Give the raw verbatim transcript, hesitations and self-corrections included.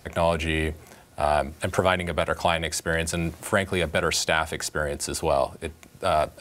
technology, um, and providing a better client experience and, frankly, a better staff experience as well. It, uh,